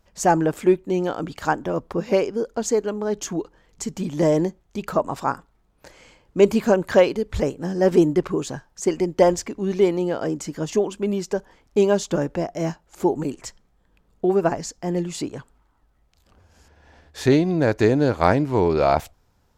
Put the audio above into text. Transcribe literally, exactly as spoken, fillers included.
samler flygtninge og migranter op på havet og sætter dem retur til de lande, de kommer fra. Men de konkrete planer lader vente på sig. Selv den danske udlændinge- og integrationsminister Inger Støjberg er fåmælt. Ove Weiss analyserer. Scenen er denne regnvåde aften.